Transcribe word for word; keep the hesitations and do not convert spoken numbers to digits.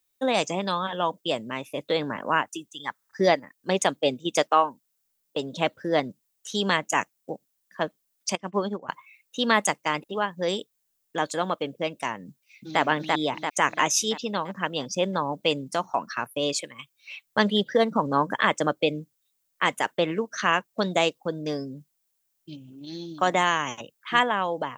ก็เลยอยากจะให้น้องลองเปลี่ยน mindset ตัวเองใหม่ว่าจริงๆอ่ะเพื่อนอ่ะไม่จำเป็นที่จะต้องเป็นแค่เพื่อนที่มาจากเขาใช้คำพูดไม่ถูกอ่ะที่มาจากการที่ว่าเฮ้ยเราจะต้องมาเป็นเพื่อนกันแต่บางทีอ่ะจากอาชีพที่น้องทำอย่างเช่นน้องเป็นเจ้าของคาเฟ่ใช่ไหมบางทีเพื่อนของน้องก็อาจจะมาเป็นอาจจะเป็นลูกค้าคนใดคนหนึ่งก็ได้ถ้าเราแบบ